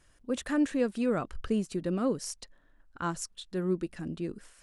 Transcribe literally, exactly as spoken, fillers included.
"Which country of Europe pleased you the most?" asked the rubicund youth.